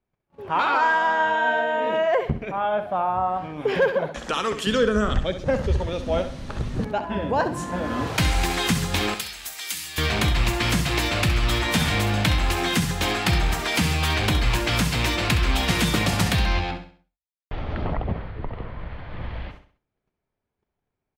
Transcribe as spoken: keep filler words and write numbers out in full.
Hej! Hej, far. Der er nogle kilo i den her. Hold kæft, du skal komme ud og sprøjte. What?